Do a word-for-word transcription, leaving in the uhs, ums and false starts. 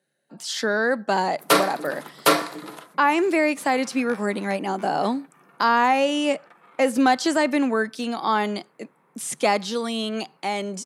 sure, but whatever. I'm very excited to be recording right now, though. I, as much as I've been working on scheduling and